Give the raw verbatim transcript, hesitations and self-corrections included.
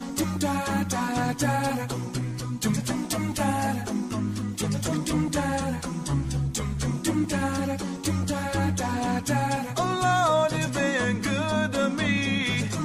Oh Lord, you've been good to me.